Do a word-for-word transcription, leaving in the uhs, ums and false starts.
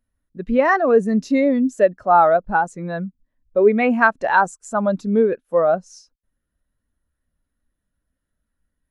"The piano is in tune," said Clara, passing them, "but we may have to ask someone to move it for us."